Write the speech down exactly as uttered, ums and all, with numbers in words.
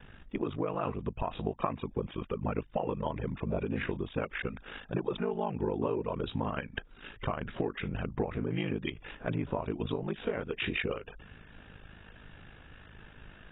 He was well out of the possible consequences that might have fallen on him from that initial deception, and it was no longer a load on his mind. Kind fortune had brought him immunity, and he thought it was only fair that she should.